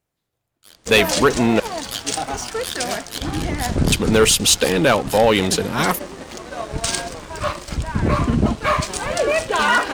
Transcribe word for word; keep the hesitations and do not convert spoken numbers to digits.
They've written... And there's some standout volumes, and I...